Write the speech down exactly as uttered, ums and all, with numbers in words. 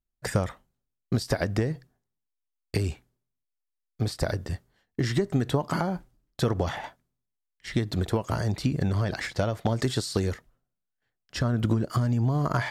أكثر. مستعدة؟ إيه مستعدة. إيش قد متوقعة تربح؟ إيش قد متوقعة أنتي إنه هاي العشرة آلاف مالتك تصير؟ كانت تقول أني ما